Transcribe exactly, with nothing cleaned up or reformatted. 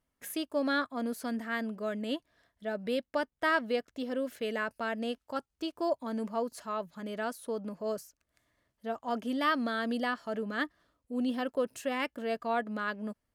मेक्सिकोमा अनुसन्धान गर्ने र बेपत्ता व्यक्तिहरू फेला पार्ने कत्तिको अनुभव छ भनेर सोध्नुहोस् र अघिल्ला मामिलाहरूमा उनीहरूको ट्र्याक रेकर्ड माग्नुहोस्।